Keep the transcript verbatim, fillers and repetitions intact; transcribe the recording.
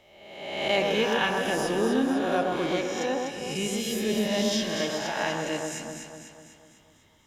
Er geht an Personen oder Projekte, die sich für die Menschenrechte einsetzen.